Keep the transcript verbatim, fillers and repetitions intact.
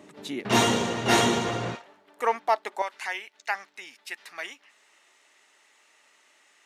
ជាក្រុមបាតុករថៃតាំងទីជាថ្មី